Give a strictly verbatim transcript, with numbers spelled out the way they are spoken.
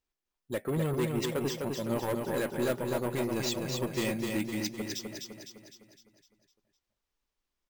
La Communion d'Églises protestantes en Europe est la plus importante organisation européenne d'églises protestantes.